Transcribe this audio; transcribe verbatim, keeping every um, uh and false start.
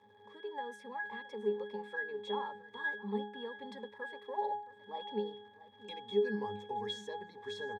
including those who aren't actively looking for a new job, but might be open to the perfect role, like me. In a given month, over seventy percent of